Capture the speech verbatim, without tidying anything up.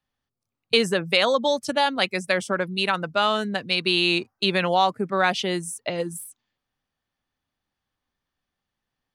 is available to them? Like, is there sort of meat on the bone that maybe even while Cooper Rush is, is